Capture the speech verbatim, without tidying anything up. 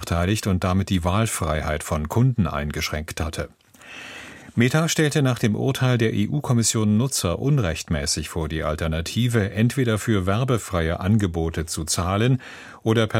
verteidigt und damit die Wahlfreiheit von Kunden eingeschränkt hatte. Meta stellte nach dem Urteil der E U-Kommission Nutzer unrechtmäßig vor die Alternative, entweder für werbefreie Angebote zu zahlen oder per